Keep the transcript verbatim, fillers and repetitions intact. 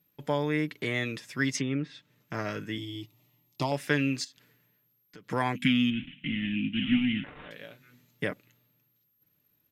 Football League and three teams, uh, the Dolphins, the Broncos, and the Giants. Right, yeah. Yep.